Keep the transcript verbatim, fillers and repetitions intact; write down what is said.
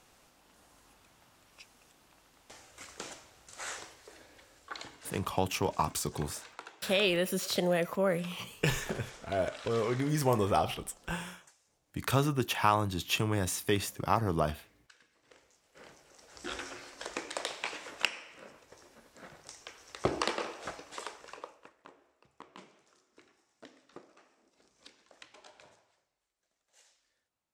And cultural obstacles. Hey, this is Chinwe Corey. Alright, well, we'll use one of those options. Because of the challenges Chinwe has faced throughout her life,